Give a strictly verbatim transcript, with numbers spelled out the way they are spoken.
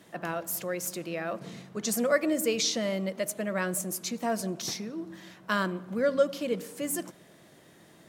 about Story Studio, which is an organization that's been around since two thousand two. Um, we're located physically